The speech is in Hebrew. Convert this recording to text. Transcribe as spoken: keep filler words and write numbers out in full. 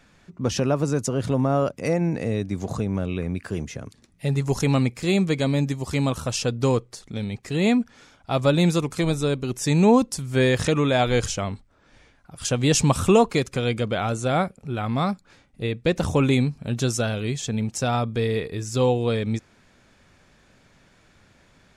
בשלב הזה צריך לומר, אין דיווחים על מקרים שם. אין דיווחים על מקרים, וגם אין דיווחים על חשדות למקרים, אבל אם זאת לוקחים את זה ברצינות, והחלו להיערך שם. עכשיו, יש מחלוקת כרגע בעזה, למה? בית החולים אל-ג'זאירי, שנמצא באזור